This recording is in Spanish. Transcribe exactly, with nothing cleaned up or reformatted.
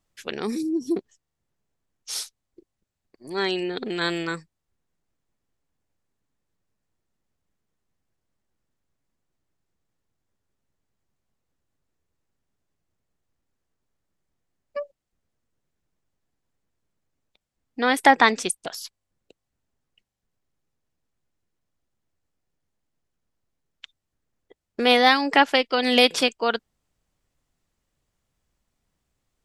Bueno, ay, no, no, no. No está tan chistoso. Me da un café con leche corto.